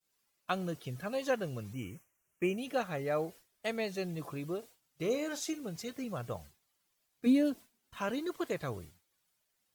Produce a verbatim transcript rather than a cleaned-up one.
आंनो खिन्थानाय जादोंमोन दि बेनि गाहायाव एमेजननिख्रुइबो देरसिन मोनसे दैमा दं। बेयो थारैनो फोथायथावै!